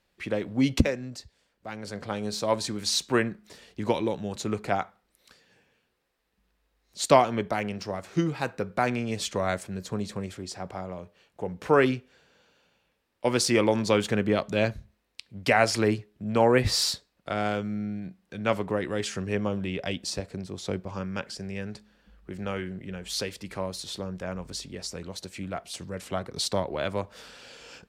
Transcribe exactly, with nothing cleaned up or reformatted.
manipulate weekend bangers and clangers. So obviously with a sprint, you've got a lot more to look at. Starting with banging drive. Who had the bangingest drive from the twenty twenty-three Sao Paulo Grand Prix? Obviously, Alonso's going to be up there. Gasly, Norris. Um, another great race from him, only eight seconds or so behind Max in the end, with no, you know, safety cars to slow him down. Obviously, yes, they lost a few laps to red flag at the start, whatever.